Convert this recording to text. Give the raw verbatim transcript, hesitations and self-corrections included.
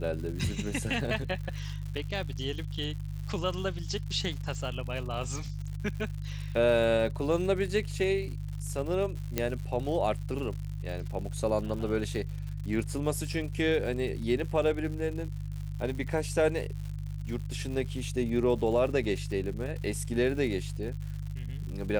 herhalde bizim mesela. Peki abi diyelim ki kullanılabilecek bir şey tasarlamaya lazım. ee, kullanılabilecek şey sanırım yani pamuğu arttırırım. Yani pamuksal anlamda böyle şey yırtılması, çünkü hani yeni para birimlerinin hani birkaç tane yurt dışındaki işte euro, dolar da geçti elime. Eskileri de geçti. Hı hı. Biraz